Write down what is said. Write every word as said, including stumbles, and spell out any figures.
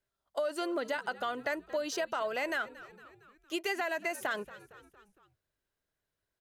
अजून म्हज्या अकावंटांत पयशे पावले ना. कितें जालां तें सांग.